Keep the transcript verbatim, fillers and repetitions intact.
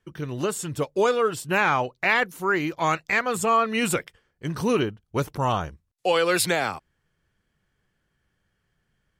You can listen to Oilers Now ad-free on Amazon Music, included with Prime. Oilers Now.